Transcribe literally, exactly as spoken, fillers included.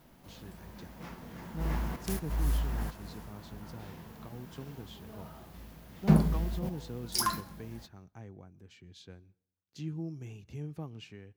是来讲。那这个故事呢，其实发生在高中的时候。那我高中的时候是一个非常爱玩的学生，几乎每天放学